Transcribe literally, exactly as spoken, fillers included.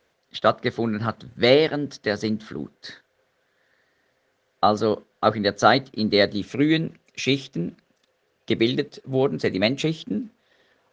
stattgefunden hat während der Sintflut. Also auch in der Zeit, in der die frühen Schichten gebildet wurden, Sedimentschichten,